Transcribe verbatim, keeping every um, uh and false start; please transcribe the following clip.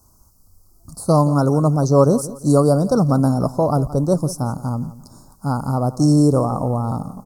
son algunos mayores y obviamente los mandan a los, a los pendejos a, a, a, a batir o a, o, a,